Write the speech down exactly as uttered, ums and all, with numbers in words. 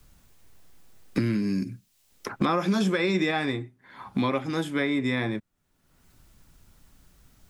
امم ما رحناش بعيد يعني، ما رحناش بعيد يعني.